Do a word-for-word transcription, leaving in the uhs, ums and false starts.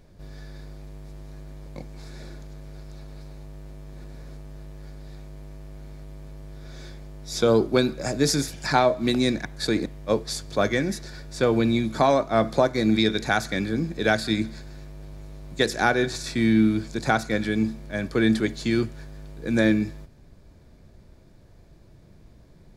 So when this is how Minion actually invokes plugins. So when you call a plugin via the task engine, it actually gets added to the task engine and put into a queue, and then